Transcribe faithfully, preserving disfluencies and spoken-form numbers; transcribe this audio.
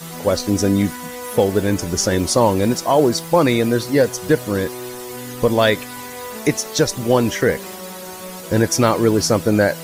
questions and you fold it into the same song, and it's always funny, and there's yeah, it's different, but like it's just one trick, and it's not really something that